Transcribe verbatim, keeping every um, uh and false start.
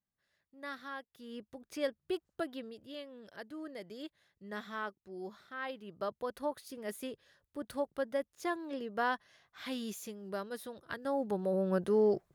ꯅꯍꯥꯛꯀꯤ ꯄꯨꯛꯆꯦꯜ ꯄꯤꯛꯄꯒꯤ ꯃꯤꯠꯌꯦꯡ ꯑꯗꯨꯅꯗꯤ ꯅꯍꯥꯛꯄꯨ ꯍꯥꯏꯔꯤꯕ ꯄꯣꯠꯊꯣꯛꯁꯤꯡ ꯑꯁꯤ ꯄꯨꯊꯣꯛꯄꯗ ꯆꯪꯂꯤꯕ ꯍꯩꯁꯤꯡꯕ ꯑꯃꯁꯨꯡ ꯑꯅꯧꯕ ꯃꯑꯣꯡ ꯑꯗꯨ